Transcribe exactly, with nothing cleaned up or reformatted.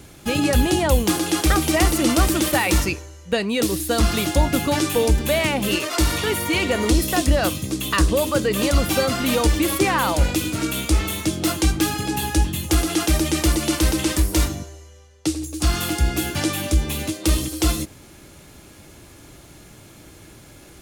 seis seis um. Acesse o nosso site danilo sample ponto com ponto br. Nos siga no Instagram, arroba Danilo Sample Oficial.